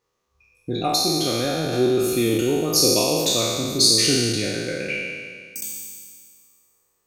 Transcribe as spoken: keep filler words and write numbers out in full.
Mit absoluter Mehrheit wurde Feodora zur Beauftragten für Social Media gewählt.